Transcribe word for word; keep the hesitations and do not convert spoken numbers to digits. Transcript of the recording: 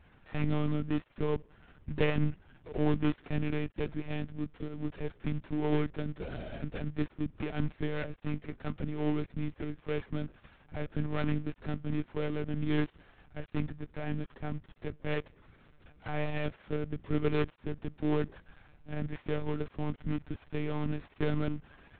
hang on with this job, then all these candidates that we had would uh, would have been too old, and, uh, and and this would be unfair. I think a company always needs a refreshment. I've been running this company for eleven years. I think the time has come to step back. I have uh, the privilege that the board and the shareholders want me to stay on as chairman,